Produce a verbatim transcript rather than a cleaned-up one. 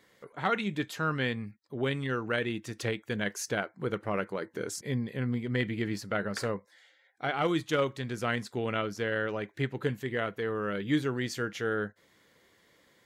How do you determine when you're ready to take the next step with a product like this? And, and maybe give you some background. So I, I always joked in design school when I was there, like people couldn't figure out they were a user researcher.